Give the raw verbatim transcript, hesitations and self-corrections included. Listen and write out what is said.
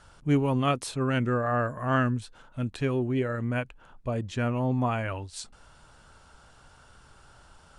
We will not surrender our arms until we are met by General Miles.